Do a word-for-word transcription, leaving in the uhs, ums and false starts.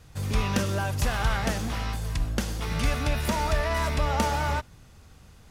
In a lifetime, give me forever.